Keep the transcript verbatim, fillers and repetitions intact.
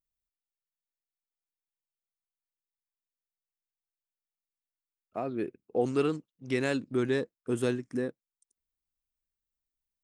Abi onların genel böyle özellikle